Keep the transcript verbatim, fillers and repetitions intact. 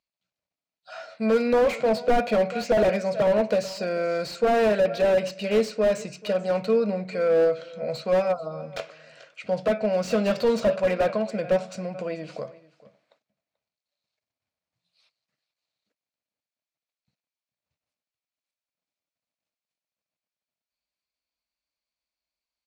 Non, non, je pense pas. Puis en plus, là, la résidence permanente, elle se... soit elle a déjà expiré, soit elle s'expire bientôt. Donc, euh, en soi, euh, je pense pas qu'on. Si on y retourne, ce sera pour les vacances, mais pas forcément pour y vivre, quoi.